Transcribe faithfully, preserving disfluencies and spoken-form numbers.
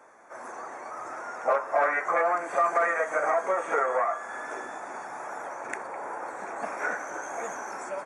What, are you calling somebody that can help us or what?